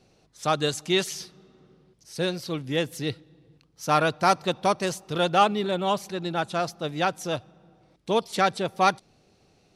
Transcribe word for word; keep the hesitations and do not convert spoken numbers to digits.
S-a deschis sensul vieții, s-a arătat că toate strădanile noastre din această viață, tot ceea ce fac